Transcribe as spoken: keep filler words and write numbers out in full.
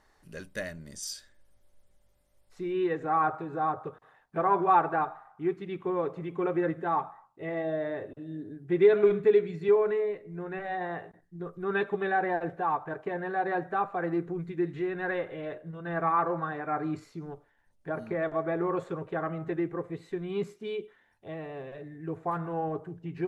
del tennis. Sì, esatto, esatto. Però guarda, io ti dico, ti dico la verità, eh, l- vederlo in televisione non è, no- non è come la realtà, perché nella realtà fare dei punti del genere è- non è raro, ma è rarissimo, Mm. perché vabbè, loro sono chiaramente dei professionisti, eh, lo fanno tutti i giorni